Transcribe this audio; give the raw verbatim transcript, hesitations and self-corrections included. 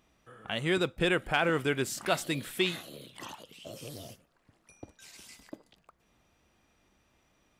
I hear the pitter-patter of their disgusting feet.